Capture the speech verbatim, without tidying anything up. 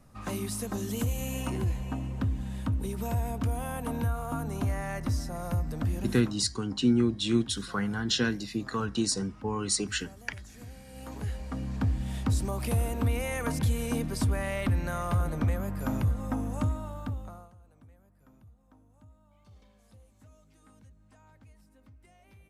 I used to believe we were burning on the edge of something beautiful. It discontinued due to financial difficulties and poor reception. Smoking mirrors keep us waiting on a miracle.